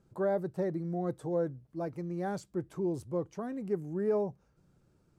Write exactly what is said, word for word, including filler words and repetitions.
gravitating more toward, like in the Asper Tools book, trying to give real